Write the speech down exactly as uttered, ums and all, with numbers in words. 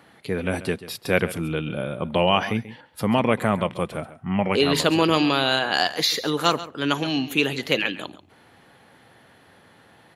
كذا لهجة تعرف الضواحي، فمرة كان ضبطتها مرة اللي يسمونهم الغرب لأنهم في لهجتين عندهم.